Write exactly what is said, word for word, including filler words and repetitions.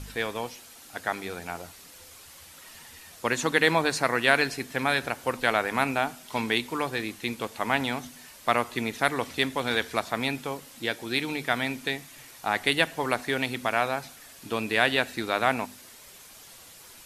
C O dos a cambio de nada. Por eso queremos desarrollar el sistema de transporte a la demanda con vehículos de distintos tamaños para optimizar los tiempos de desplazamiento y acudir únicamente a aquellas poblaciones y paradas donde haya ciudadanos